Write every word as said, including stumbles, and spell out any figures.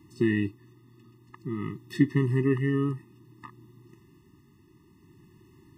It's a uh, two pin header here.